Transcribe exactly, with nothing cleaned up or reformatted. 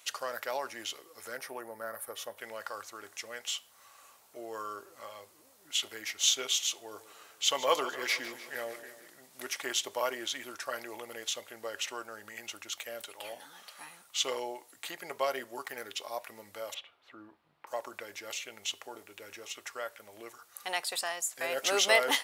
Chronic allergies eventually will manifest something like arthritic joints or uh, sebaceous cysts or some other issue, you know, in which case the body is either trying to eliminate something by extraordinary means or just can't at all. Cannot, right. So keeping the body working at its optimum best through proper digestion and support of the digestive tract and the liver. And exercise, right? And exercise. Movement.